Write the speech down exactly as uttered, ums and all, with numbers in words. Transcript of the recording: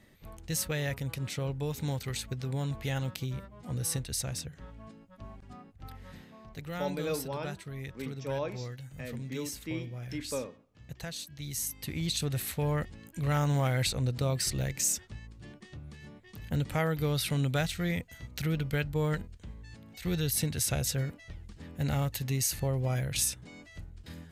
This way I can control both motors with the one piano key on the synthesizer. The ground Formula goes to the battery through the breadboard from these four wires. Deeper. Attach these to each of the four ground wires on the dog's legs. And the power goes from the battery through the breadboard, through the synthesizer and out to these four wires.